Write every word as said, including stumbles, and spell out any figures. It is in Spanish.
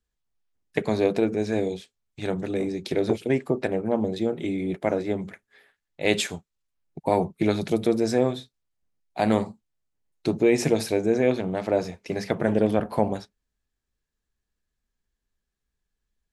Te concedo tres deseos. Y el hombre le dice, quiero ser rico, tener una mansión y vivir para siempre. Hecho. Wow. ¿Y los otros dos deseos? Ah, no. Tú pediste los tres deseos en una frase. Tienes que aprender a usar comas.